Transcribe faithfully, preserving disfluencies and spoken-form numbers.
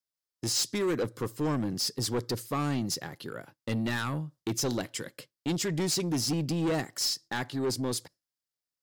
The spirit of performance is what defines Acura, and now it's electric. Introducing the Z D X, Acura's most